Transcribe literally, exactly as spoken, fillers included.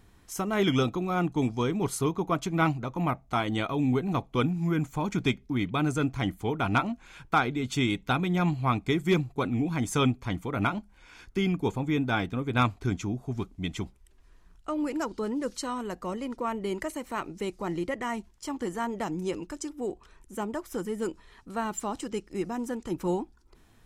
Sáng nay, lực lượng công an cùng với một số cơ quan chức năng đã có mặt tại nhà ông Nguyễn Ngọc Tuấn, nguyên Phó Chủ tịch Ủy ban nhân dân thành phố Đà Nẵng, tại địa chỉ tám mươi lăm Hoàng Kế Viêm, quận Ngũ Hành Sơn, thành phố Đà Nẵng. Tin của phóng viên Đài Tiếng nói Việt Nam thường trú khu vực miền Trung. Ông Nguyễn Ngọc Tuấn được cho là có liên quan đến các sai phạm về quản lý đất đai trong thời gian đảm nhiệm các chức vụ Giám đốc Sở Xây dựng và Phó Chủ tịch Ủy ban nhân dân thành phố.